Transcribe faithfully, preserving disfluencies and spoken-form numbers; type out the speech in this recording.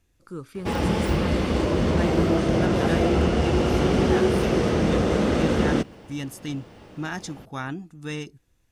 Cửa phiên giao dịch sáng nay, ngày năm ở đây, Viettel Vinsteel, mã chứng khoán V